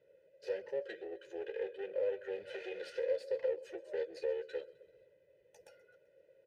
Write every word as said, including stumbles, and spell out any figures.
Sein Co-Pilot wurde Adrian Aldrin, für den es der erste Raumflug werden sollte.